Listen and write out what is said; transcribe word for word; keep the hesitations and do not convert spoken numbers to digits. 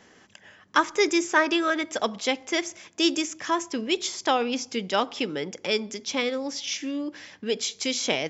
After deciding on its objectives, they discussed which stories to document and the channels through which to share